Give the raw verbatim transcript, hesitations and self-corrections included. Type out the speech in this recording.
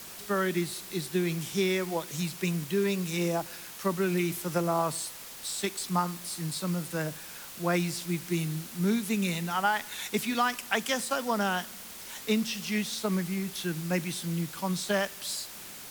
Spirit is, is doing here, what he's been doing here probably for the last six months in some of the ways we've been moving in. And I, if you like, I guess I want to introduce some of you to maybe some new concepts